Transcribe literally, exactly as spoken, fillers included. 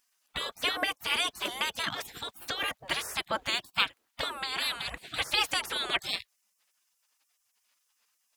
Tokyo में तेरे किले के उस खूबसूरत दृश्य को देखकर तो मेरा मन खुशी से झूम उठे।